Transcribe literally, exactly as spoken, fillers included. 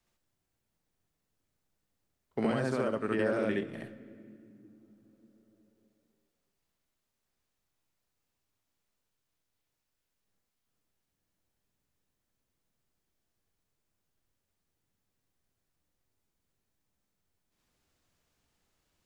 ¿Cómo es eso de la prioridad de la línea?